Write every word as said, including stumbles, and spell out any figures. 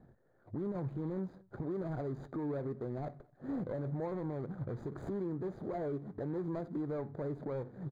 We know humans. We know how they screw everything up. And if more of them are, are succeeding this way, then this must be the place where